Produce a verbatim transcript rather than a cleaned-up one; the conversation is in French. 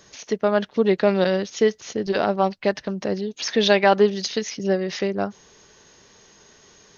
C'était pas mal cool. Et comme euh, c'est c'est de A vingt-quatre, comme t'as dit, parce que j'ai regardé vite fait ce qu'ils avaient fait là.